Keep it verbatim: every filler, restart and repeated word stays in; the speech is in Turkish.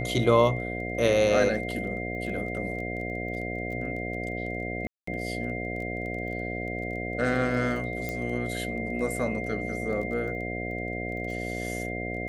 kilo. E... Aynen kilo. Kilo tamam. Geçeyim. Ee, şimdi bunu nasıl anlatabiliriz abi?